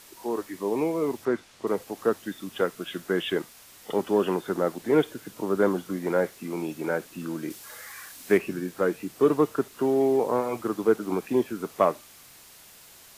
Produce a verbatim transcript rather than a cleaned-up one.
хора ги вълнува. Европейското първенство, както и се очакваше, беше отложено с една година. Ще се проведе между единайсети юни и единайсети юли две хиляди двайсет и първа, като а, градовете домакини се запазват.